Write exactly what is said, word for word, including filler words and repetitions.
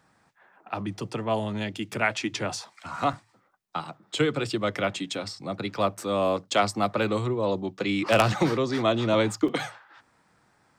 aby to trvalo nejaký kratší čas. Aha. A čo je pre teba kratší čas? Napríklad čas na predohru alebo pri ranom rozjímaní na vecku?